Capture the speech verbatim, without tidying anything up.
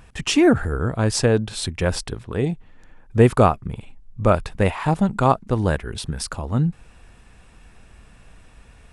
To cheer her, I said suggestively, "They've got me, but they haven't got the letters, Miss Cullen."